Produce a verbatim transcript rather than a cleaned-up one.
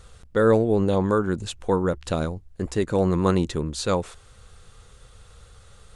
Beryl will now murder this poor reptile and take all the money to himself.